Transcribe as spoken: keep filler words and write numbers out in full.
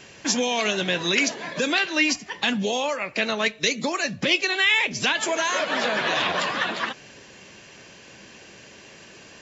There's war in the Middle East. The Middle East and war are kind of like, they go to bacon and eggs. That's what happens out there.